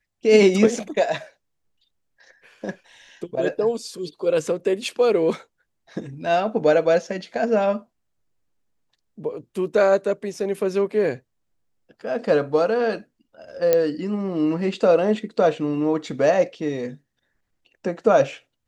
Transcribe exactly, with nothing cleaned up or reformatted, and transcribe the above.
Que Tô, isso, cara? Tomei até Bora... um susto, o coração até disparou. Não, pô, bora, bora sair de casal. Bo- Tu tá, tá pensando em fazer o quê? Cara, cara, bora é, ir num, num restaurante, o que que tu acha? Num, num Outback? O que, tu- que tu acha?